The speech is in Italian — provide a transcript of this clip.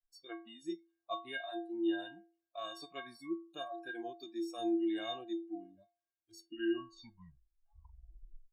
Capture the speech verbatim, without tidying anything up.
Scrapisi a Pier Antignani ha sopravvissuto al terremoto di San Giuliano di Puglia. Esperienza